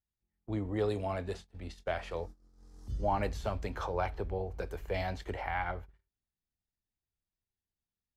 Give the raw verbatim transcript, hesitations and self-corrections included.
We really wanted this to be special, wanted something collectible that the fans could have.